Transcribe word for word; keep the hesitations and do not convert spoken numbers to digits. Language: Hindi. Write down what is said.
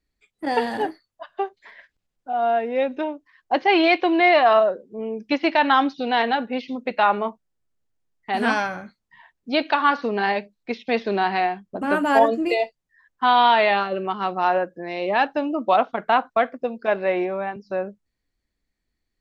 हाँ। आ, ये तो अच्छा, ये तुमने आ, न, किसी का नाम सुना है ना, भीष्म पितामह, है ना? हाँ, ये कहाँ सुना है, किसमें सुना है, मतलब महाभारत कौन में। से? हाँ यार, महाभारत में। यार तुम तो बहुत फटाफट तुम कर रही हो आंसर।